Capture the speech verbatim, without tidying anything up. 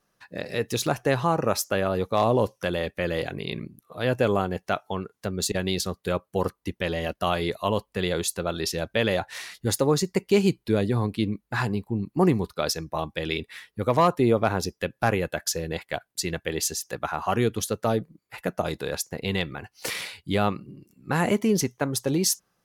Et jos lähtee harrastajaa, joka aloittelee pelejä, niin ajatellaan, että on tämmöisiä niin sanottuja porttipelejä tai aloittelijaystävällisiä pelejä, joista voi sitten kehittyä johonkin vähän niin kuin monimutkaisempaan peliin, joka vaatii jo vähän sitten pärjätäkseen ehkä siinä pelissä sitten vähän harjoitusta tai ehkä taitoja sitten enemmän. Ja mä etin sitten tämmöistä listaa